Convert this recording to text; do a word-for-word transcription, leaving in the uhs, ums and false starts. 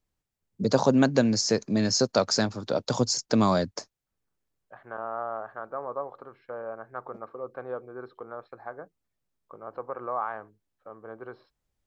بتاخد مادة من الست من الست أقسام، فبتبقى بتاخد ست مواد. احنا احنا عندنا موضوع مختلف شويه، يعني احنا كنا في اولى وتانية بندرس كلنا نفس الحاجه. كنا نعتبر اللي هو عام، فبندرس